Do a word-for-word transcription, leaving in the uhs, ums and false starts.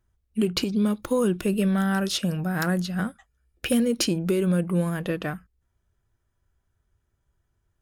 Lutic mapol pe gimaro ceng baraja pien ni tic bedo madwong adada.